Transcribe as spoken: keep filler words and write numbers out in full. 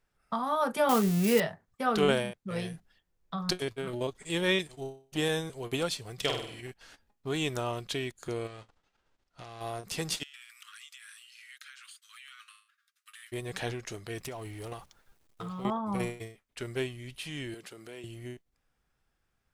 哦，钓鱼，钓鱼也对，可以。嗯，对对，我因为我边我比较喜欢钓鱼，所以呢，这个啊、天气这边就开始准备钓鱼了，会准哦，备准备渔具，准备鱼